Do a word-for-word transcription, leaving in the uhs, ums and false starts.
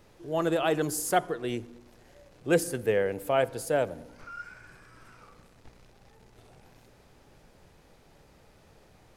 one of the items separately listed there in five to seven.